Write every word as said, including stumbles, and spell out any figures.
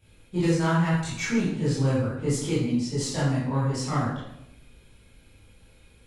He does not have to treat his liver, his kidneys, his stomach, or his heart.